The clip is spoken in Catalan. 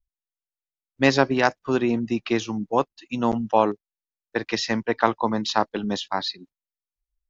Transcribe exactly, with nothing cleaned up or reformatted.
Més aviat podríem dir que és un bot i no un vol, perquè sempre cal començar pel més fàcil.